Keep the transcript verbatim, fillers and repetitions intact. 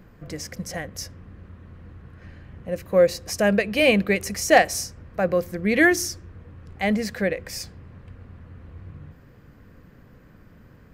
discontent. And of course, Steinbeck gained great success by both the readers and his critics.